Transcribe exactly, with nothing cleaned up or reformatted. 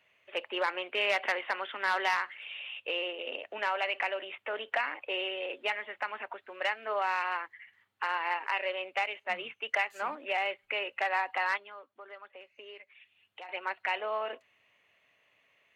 Efectivamente, atravesamos una ola eh, una ola de calor histórica. Eh, ya nos estamos acostumbrando a, a, a reventar estadísticas, ¿no? Sí. Ya es que cada, cada año volvemos a decir que hace más calor.